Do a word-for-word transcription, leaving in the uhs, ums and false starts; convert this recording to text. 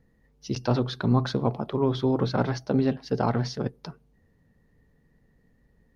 siis tasuks ka maksuvaba tulu suuruse arvestamisel seda arvesse võtta.